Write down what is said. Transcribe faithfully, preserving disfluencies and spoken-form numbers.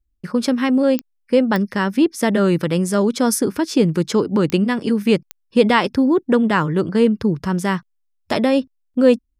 hai không hai không, game bắn cá vê i pê ra đời và đánh dấu cho sự phát triển vượt trội bởi tính năng ưu việt, hiện đại thu hút đông đảo lượng game thủ tham gia. Tại đây, người